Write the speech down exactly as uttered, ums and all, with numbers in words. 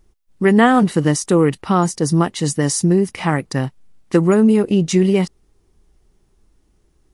Renowned for their storied past as much as their smooth character, the Romeo and Juliet